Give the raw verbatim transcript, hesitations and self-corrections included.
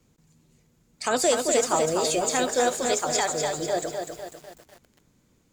长穗腹水草为玄参科腹水草下属的一个种。